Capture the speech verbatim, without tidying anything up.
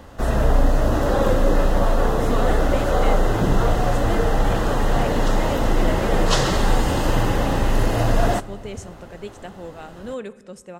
スポーテーションとかできた方があの能力としては